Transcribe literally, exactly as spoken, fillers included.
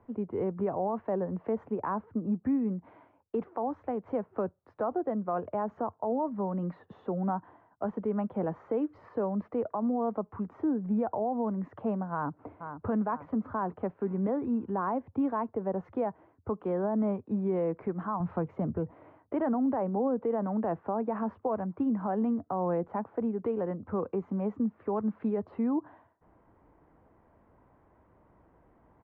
øh, bliver overfaldet en festlig aften i byen. Et forslag til at få stoppet den vold er så overvågningszoner, også det man kalder safe zones. Det er områder, hvor politiet via overvågningskameraer ja. på en vagtcentral kan følge med i live direkte, hvad der sker på gaderne i øh, København for eksempel. Det er der nogen, der er imod, det er der nogen, der er for. Jeg har spurgt om din holdning, og øh, tak fordi du deler den på sms'en fjorten fireogtyve.